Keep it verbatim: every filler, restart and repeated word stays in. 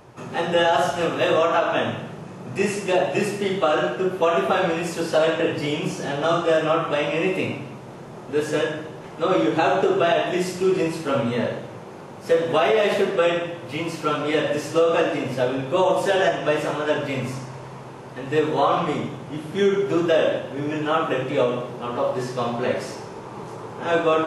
And they asked him, hey, what happened? This guy, these people took forty-five minutes to select the jeans and now they are not buying anything. They said, no, you have to buy at least two jeans from here. Said, why I should buy jeans from here, this local jeans? I will go outside and buy some other jeans. And they warned me, if you do that, we will not let you out, out of this complex. I got